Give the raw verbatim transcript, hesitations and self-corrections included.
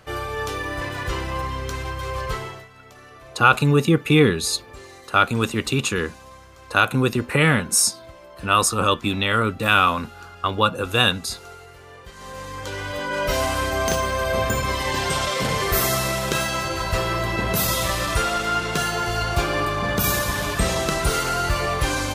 Talking with your peers, talking with your teacher, talking with your parents can also help you narrow down on what event